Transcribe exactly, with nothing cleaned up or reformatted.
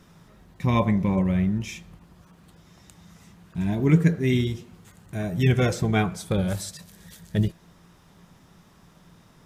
carving bar range. Uh, we'll look at the uh, universal mounts first. And you